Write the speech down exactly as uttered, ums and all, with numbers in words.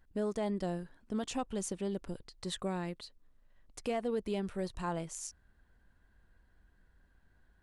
Mildendo, the metropolis of Lilliput, described, together with the Emperor's palace,